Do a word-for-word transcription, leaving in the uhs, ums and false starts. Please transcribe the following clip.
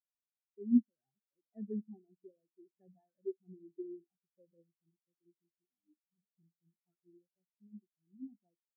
thing for us. Like, every time I feel like we said that, every time we do an episode, there's almost like an intention to have some partner with us from the beginning of like,